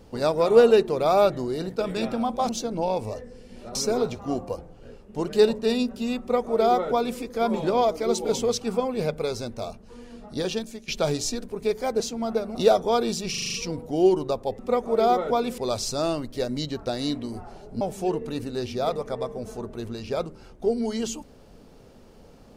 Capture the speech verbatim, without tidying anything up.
E agora o eleitorado, ele também tem uma parte nova, parcela de culpa, porque ele tem que procurar qualificar melhor aquelas pessoas que vão lhe representar. E a gente fica estarrecido porque cada uma denúncia. E agora existe um coro da população procurar qualificação e que a mídia está indo não foro privilegiado, acabar com o foro privilegiado, como isso.